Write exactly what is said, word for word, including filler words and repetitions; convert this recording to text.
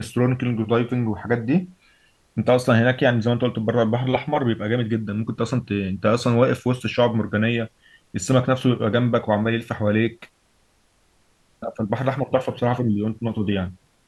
سنوركلينج ودايفنج والحاجات دي. انت اصلا هناك يعني زي ما انت قلت بره البحر الاحمر بيبقى جامد جدا. ممكن انت اصلا ت... انت اصلا واقف في وسط الشعاب المرجانيه، السمك نفسه بيبقى جنبك وعمال يلف حواليك. لا، فالبحر الاحمر تحفه بصراحه في النقطه دي يعني.